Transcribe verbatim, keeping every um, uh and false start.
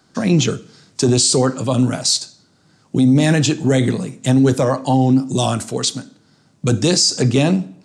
stranger to this sort of unrest. We manage it regularly and with our own law enforcement. But this, again,